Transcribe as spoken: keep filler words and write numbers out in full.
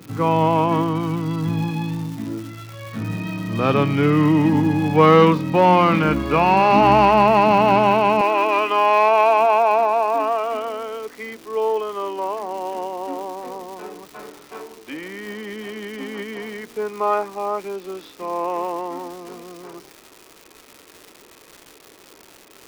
gone, that a new world's born at dawn. I'll keep rolling along, deep in my heart is a song.